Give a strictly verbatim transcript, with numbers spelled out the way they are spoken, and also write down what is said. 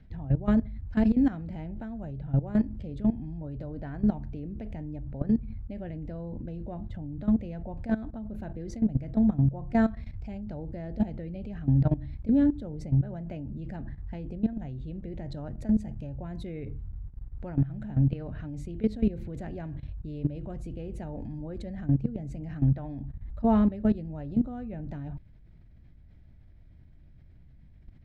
台灣，太顯艦艇包圍台灣，其中五枚導彈落點逼近日本，呢個令到美國從當地嘅國家，包括發表聲明嘅東盟國家，聽到嘅都係對呢啲行動點樣造成不穩定，以及係點樣危險表達咗真實嘅關注。布林肯強調行事必須要負責任，而美國自己就唔會進行挑釁性嘅行動。佢話美國認為應該讓大